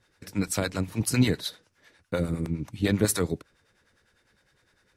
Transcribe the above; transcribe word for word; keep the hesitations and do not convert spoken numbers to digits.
eine Zeit lang funktioniert. Ähm, hier in Westeuropa.